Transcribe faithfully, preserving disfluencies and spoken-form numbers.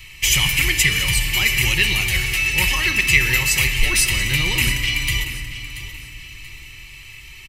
Softer materials like wood and leather, or harder materials like porcelain and aluminum.